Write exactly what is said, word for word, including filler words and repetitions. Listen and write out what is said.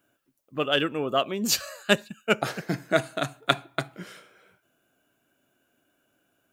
but I don't know what that means.